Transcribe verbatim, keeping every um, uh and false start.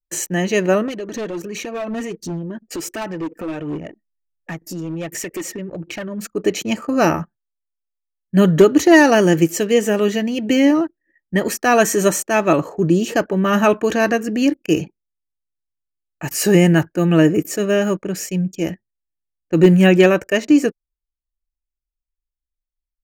jasné, že velmi dobře rozlišoval mezi tím, co stát deklaruje, a tím, jak se ke svým občanům skutečně chová. No dobře, ale levicově založený byl, neustále se zastával chudých a pomáhal pořádat sbírky. A co je na tom levicového, prosím tě? To by měl dělat každý